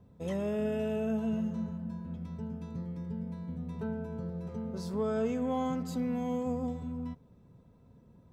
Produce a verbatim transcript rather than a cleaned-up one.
Is where you want to move.